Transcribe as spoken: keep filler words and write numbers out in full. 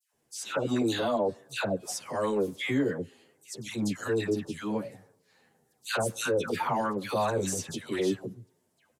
Suddenly now, that sorrow and fear is being turned into joy. That's the power of God in this situation.